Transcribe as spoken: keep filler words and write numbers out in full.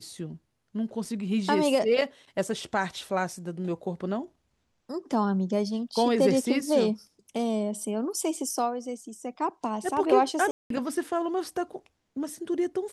difícil. Não consigo Amiga, enrijecer essas partes flácidas do meu corpo, não? então, amiga, a Com gente o teria que ver. exercício? É, assim, eu não sei se só o exercício é capaz, É sabe? Eu porque, acho assim. amiga, você fala, mas você tá com uma cinturinha tão